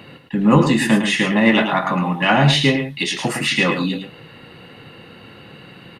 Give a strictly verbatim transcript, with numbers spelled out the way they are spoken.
De multyfunksjonele akkommodaasje is offisjeel iepen.